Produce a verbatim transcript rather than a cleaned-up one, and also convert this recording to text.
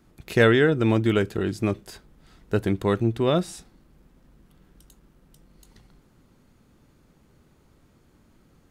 carrier, the modulator is not that important to us.